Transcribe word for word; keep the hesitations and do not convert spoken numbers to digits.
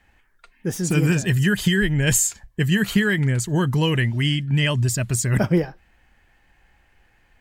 This is so this, if you're hearing this, if you're hearing this, we're gloating. We nailed this episode. Oh, yeah.